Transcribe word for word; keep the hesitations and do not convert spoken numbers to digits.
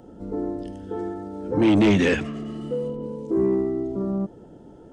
Menede.